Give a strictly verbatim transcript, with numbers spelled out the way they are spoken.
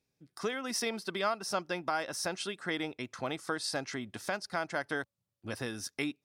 clearly seems to be onto something by essentially creating a twenty-first century defense contractor with his eight